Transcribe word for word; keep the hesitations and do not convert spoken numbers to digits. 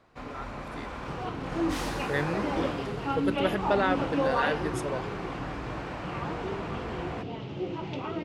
فاهمني؟ فكنت بحب ألعب الألعاب دي بصراحة.